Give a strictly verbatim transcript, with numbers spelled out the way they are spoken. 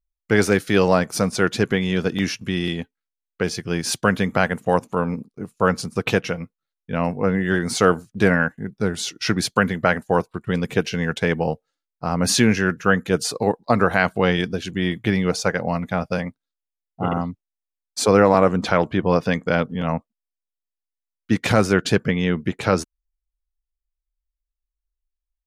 because they feel like since they're tipping you that you should be basically sprinting back and forth from, for instance, the kitchen. You know, when you're going to serve dinner, there should be sprinting back and forth between the kitchen and your table. Um, as soon as your drink gets under halfway, they should be getting you a second one, kind of thing. Mm-hmm. Um, so there are a lot of entitled people that think that, you know, because they're tipping you, because